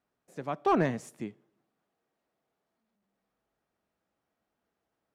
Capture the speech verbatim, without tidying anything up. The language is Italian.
Siete fatto onesti.